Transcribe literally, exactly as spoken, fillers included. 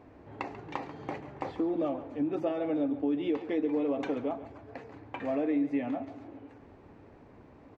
Shoe എന്നാണ് എന്ത് സാധനം വേണം നമുക്ക് പൊരിയൊക്കെ ഇതുപോലെ വറുത്തെടുക്കാം. വളരെ ഈസിയാണ്.